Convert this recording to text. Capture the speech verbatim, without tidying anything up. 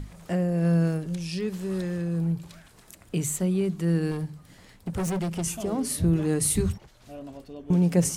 Euh, je veux essayer de, de poser des questions sur, sur la communication.